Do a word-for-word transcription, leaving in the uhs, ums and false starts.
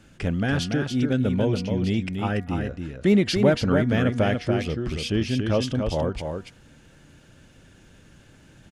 can master, can master even the even most, the most unique, unique idea. idea. Phoenix, Phoenix Weaponry, Weaponry manufacturers, manufacturers of precision, precision custom, custom parts, parts